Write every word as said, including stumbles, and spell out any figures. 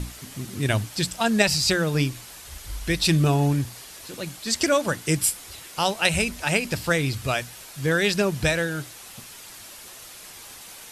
you know, just unnecessarily bitch and moan. So, like, just get over it. It's, I'll, I hate, I hate the phrase, but there is no better